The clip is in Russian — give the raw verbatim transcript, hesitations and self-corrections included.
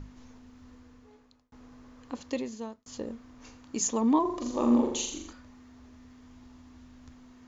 авторизация и сломал позвоночник